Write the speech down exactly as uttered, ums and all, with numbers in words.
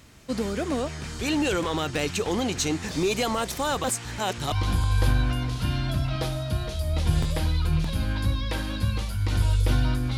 Bu doğru mu? Bilmiyorum ama belki onun için MediaMarkt Firebus hatta...